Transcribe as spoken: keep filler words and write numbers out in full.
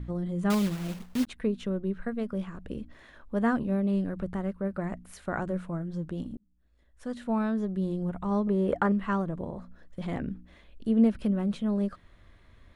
in his own way, each creature would be perfectly happy, without yearning or pathetic regrets for other forms of being. Such forms of being would all be unpalatable to him, even if conventionally